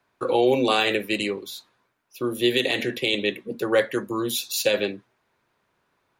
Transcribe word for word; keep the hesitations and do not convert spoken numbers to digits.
her own line of videos through Vivid Entertainment with director Bruce Seven.